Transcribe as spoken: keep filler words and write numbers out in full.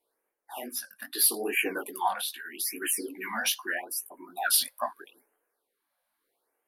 Hence, at the dissolution of the monasteries, he received numerous grants of monastic property.